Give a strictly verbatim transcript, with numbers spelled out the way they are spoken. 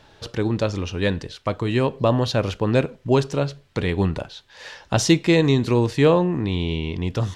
Las preguntas de los oyentes. Paco y yo vamos a responder vuestras preguntas. Así que ni introducción ni, ni tonto.